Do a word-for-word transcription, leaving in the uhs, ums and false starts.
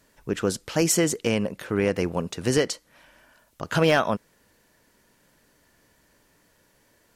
which was places in Korea they want to visit. But coming out on